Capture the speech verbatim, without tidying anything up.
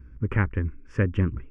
The captain said gently,